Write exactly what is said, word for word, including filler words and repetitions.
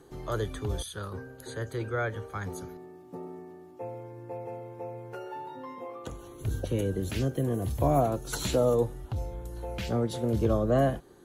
other tools. So let's head to the garage and find some. Okay, there's nothing in a box, so now we're just gonna get all that